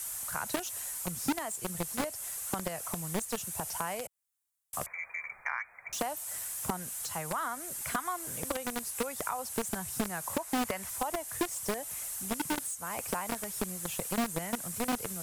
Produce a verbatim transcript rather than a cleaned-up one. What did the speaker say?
demokratisch. Und China ist eben regiert von der Kommunistischen Partei. Chef von Taiwan kann man übrigens durchaus bis nach China gucken, denn vor der Küste liegen zwei kleinere chinesische Inseln und die sind eben nur